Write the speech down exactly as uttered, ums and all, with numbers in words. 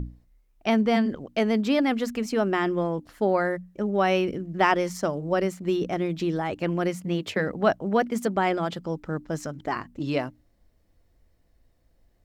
And then and then G N M just gives you a manual for why that is so. What is the energy like, and what is nature? What what is the biological purpose of that? Yeah.